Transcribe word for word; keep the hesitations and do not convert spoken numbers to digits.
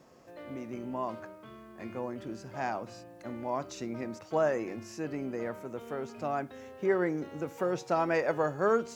meeting Monk and going to his house and watching him play and sitting there for the first time, hearing the first time I ever heard